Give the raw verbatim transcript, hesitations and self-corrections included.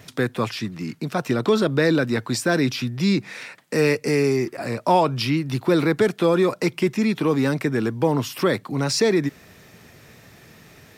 rispetto al C D. Infatti la cosa bella di acquistare i C D eh, eh, eh, oggi di quel repertorio è che ti ritrovi anche delle bonus track, una serie di